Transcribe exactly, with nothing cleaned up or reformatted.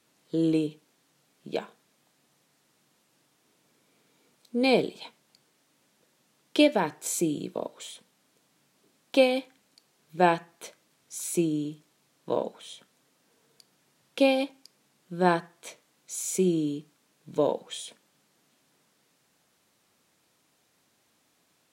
li ja. Neljä. Kevätsiivous. Ke-vät-sii-vous. Ke-vät-sii-vous.